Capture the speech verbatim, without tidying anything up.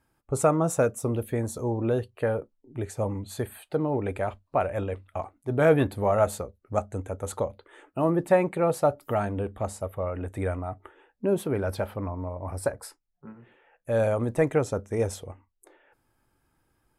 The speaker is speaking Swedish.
På samma sätt som det finns olika liksom, syften med olika appar, eller ja, det behöver ju inte vara så vattentäta skott. Men om vi tänker oss att Grindr passar för lite grann, nu så vill jag träffa någon och, och ha sex. Mm. Eh, om vi tänker oss att det är så.